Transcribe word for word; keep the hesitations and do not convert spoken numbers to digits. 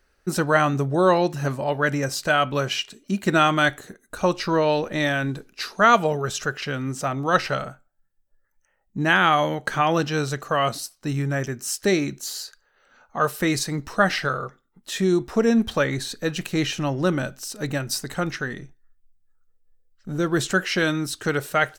around the world have already established economic, cultural, and travel restrictions on Russia. Now, colleges across the United States are facing pressure to put in place educational limits against the country. The restrictions could affect